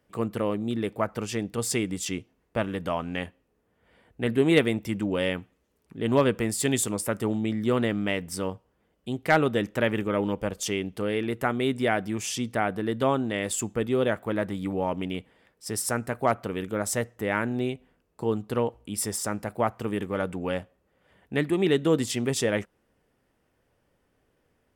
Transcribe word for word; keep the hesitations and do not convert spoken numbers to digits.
contro i millequattrocentosedici per le donne. Nel duemilaventidue le nuove pensioni sono state un milione e mezzo, in calo del tre virgola uno per cento, e l'età media di uscita delle donne è superiore a quella degli uomini, sessantaquattro virgola sette anni contro i sessantaquattro virgola due. Nel duemiladodici invece era il